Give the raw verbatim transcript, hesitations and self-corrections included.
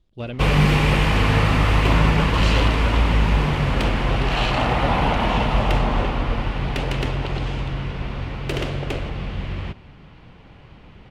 Let him in.